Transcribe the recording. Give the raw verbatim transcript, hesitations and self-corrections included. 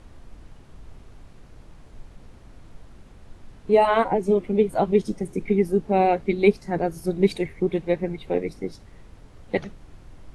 Ja, also für mich ist auch wichtig, dass die Küche super viel Licht hat, also so lichtdurchflutet wäre für mich voll wichtig. Ich hätte